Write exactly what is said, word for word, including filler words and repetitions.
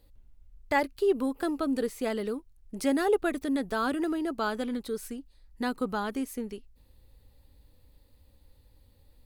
Turkey భూకంపం దృశ్యాలలో జనాలు పడుతున్న దారుణమైన బాధలను చూసి నాకు బాధేసింది.